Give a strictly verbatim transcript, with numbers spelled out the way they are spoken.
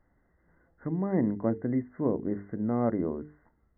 Her mind constantly swirled with scenarios.